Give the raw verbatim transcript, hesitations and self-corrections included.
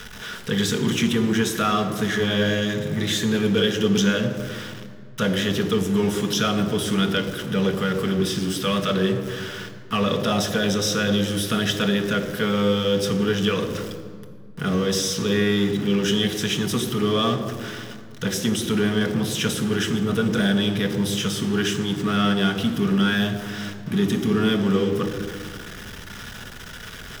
Takže se určitě může stát, že když si nevybereš dobře, takže tě to v golfu třeba neposune tak daleko, jako kdyby si zůstala tady. Ale otázka je zase, když zůstaneš tady, tak co budeš dělat? Jo, jestli vyloženě chceš něco studovat, tak s tím studiem, jak moc času budeš mít na ten trénink, jak moc času budeš mít na nějaký turnaje, kdy ty turnaje budou.